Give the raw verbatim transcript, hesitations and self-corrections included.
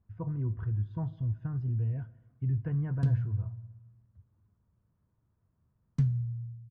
formé auprès de Samson Fainzilber et de Tania Balachova.